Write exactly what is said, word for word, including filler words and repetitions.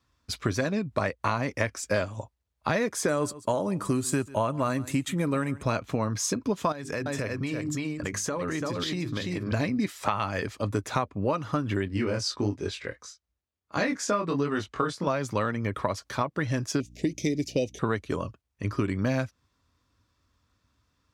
is presented by I X L. I X L's all-inclusive online teaching and learning platform simplifies edtech needs and accelerates achievement in ninety-five of the top one hundred U S school districts. I X L delivers personalized learning across a comprehensive pre-K to twelve curriculum, including math,